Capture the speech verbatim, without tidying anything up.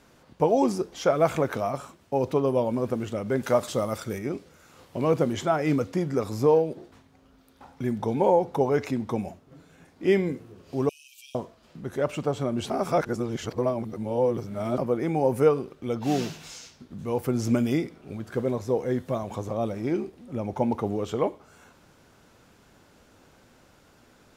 פרוז שהלך לכרך, או אותו דבר אומרת המשנה, בן כרך שהלך לעיר, אומרת המשנה, אם עתיד לחזור למקומו, קורא כמקומו. אם הוא לא עובר, בקריאה פשוטה של המשנה, אחר כך זה ראשון דולר מאוד זמן, אבל אם הוא עובר לגור באופן זמני, הוא מתכוון לחזור אי פעם חזרה לעיר, למקום הקבוע שלו,